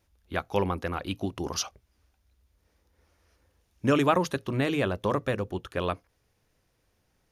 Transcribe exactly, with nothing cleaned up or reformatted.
ja kolmantena ikuturso. Ne oli varustettu neljällä torpedoputkella